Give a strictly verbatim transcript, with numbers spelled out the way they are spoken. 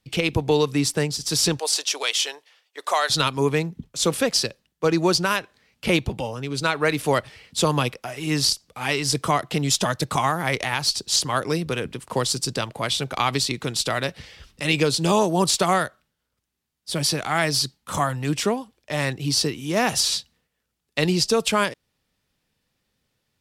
capable of these things. It's a simple situation. Your car's not moving, so fix it. But he was not capable, and he was not ready for it. So I'm like, is is the car, can you start the car? I asked smartly, but it, of course it's a dumb question. Obviously you couldn't start it. And he goes, no, it won't start. So I said, all right, is the car neutral? And he said, yes. And he's still trying.